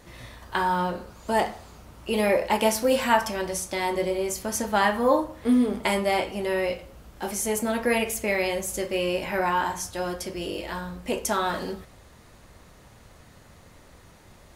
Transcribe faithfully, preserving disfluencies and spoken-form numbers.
Uh, but, you know, I guess we have to understand that it is for survival, mm-hmm. and that, you know, obviously it's not a great experience to be harassed or to be um, picked on.